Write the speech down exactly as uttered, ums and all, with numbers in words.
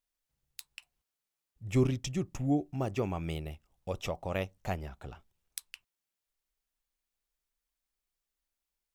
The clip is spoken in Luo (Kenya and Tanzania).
Jorit jotuo ma joma mine ochokore kanyakla.